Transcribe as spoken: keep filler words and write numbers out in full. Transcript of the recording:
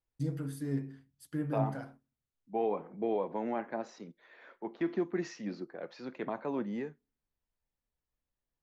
para você Tá. experimentar. Boa, boa. Vamos marcar assim. O que, o que eu preciso, cara? Eu preciso queimar caloria.